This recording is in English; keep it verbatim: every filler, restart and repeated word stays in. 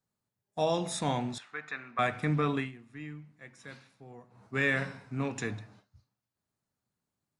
All songs written by Kimberley Rew except for where noted.